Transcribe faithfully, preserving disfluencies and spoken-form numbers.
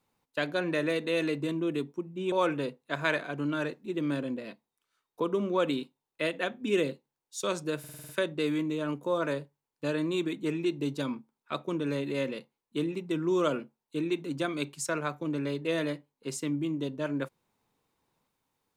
caggal nde leyɗele dendude puɗɗi wolde e hare adunare ɗiɗimere nde ko ɗum waɗi e ɗaɓɓire sosde fedde windiyankore daraniɓe ƴellidde jam hakkunde leyɗele ƴellidde luural ƴellidde jam e kisal hakkunde leyɗele e sembinde darnde